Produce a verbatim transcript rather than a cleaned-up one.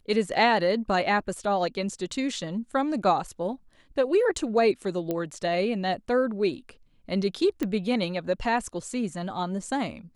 It is added by apostolic institution from the Gospel that we are to wait for the Lord's Day in that third week, and to keep the beginning of the Paschal season on the same.